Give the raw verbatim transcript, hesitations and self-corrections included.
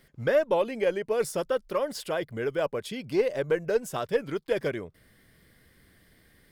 મેં બોલિંગ એલી પર સતત ત્રણ સ્ટ્રાઇક મેળવ્યા પછી ગે એબેન્ડન સાથે નૃત્ય કર્યું.